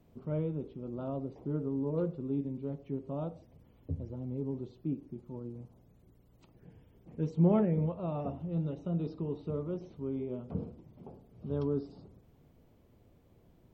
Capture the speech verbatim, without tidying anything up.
Pray that you allow the Spirit of the Lord to lead and direct your thoughts as I'm able to speak before you. This morning uh, in the Sunday school service, we uh, there was